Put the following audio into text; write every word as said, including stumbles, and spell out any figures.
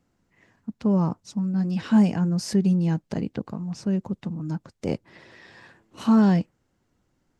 あとは、そんなに、はい、あの、すりにあったりとかも、そういうこともなくて、はい。